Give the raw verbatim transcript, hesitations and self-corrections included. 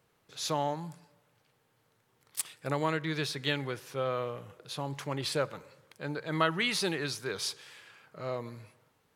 psalm. And I want to do this again with uh, Psalm twenty-seven. And, and my reason is this. Um,